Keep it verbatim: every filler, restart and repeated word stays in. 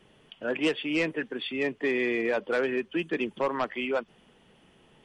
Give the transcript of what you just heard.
Al día siguiente el presidente a través de Twitter informa que iban